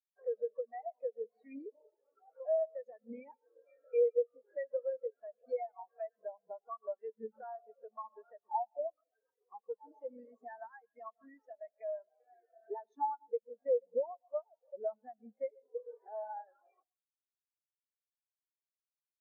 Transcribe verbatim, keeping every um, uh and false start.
que je connais, que je suis, euh, que j'admire. Et je suis très heureuse et très fière en fait d'entendre le résultat justement de cette rencontre entre tous ces musiciens-là. Et puis en plus avec euh, la chance d'écouter d'autres, leurs invités. Euh,